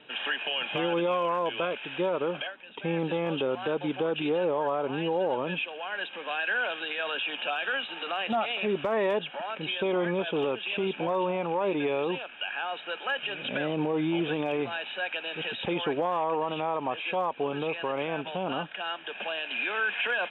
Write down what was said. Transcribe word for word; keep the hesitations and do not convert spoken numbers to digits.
Here we are all back together, tuned in to W W L out of New Orleans. Not too bad, considering this is a cheap, low-end radio, and we're using a, just a piece of wire running out of my shop window for an antenna.